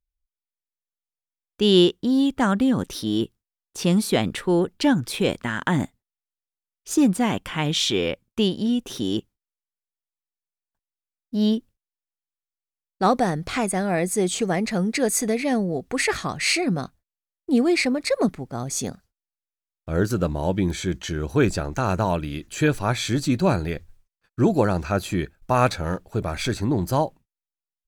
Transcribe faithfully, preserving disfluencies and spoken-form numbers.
第一到六题，请选出正确答案。现在开始第一题。一，老板派咱儿子去完成这次的任务，不是好事吗？你为什么这么不高兴？儿子的毛病是只会讲大道理，缺乏实际锻炼。如果让他去，八成会把事情弄糟。